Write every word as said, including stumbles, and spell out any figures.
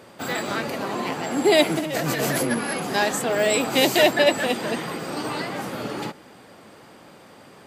Don't like it, that'll happen. No, sorry.